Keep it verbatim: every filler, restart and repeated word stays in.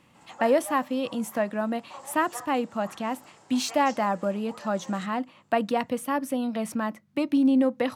و یا صفحه اینستاگرام سبز پری پادکست بیشتر درباره تاج محل و گپ سبز این قسمت ببینین و بخونین.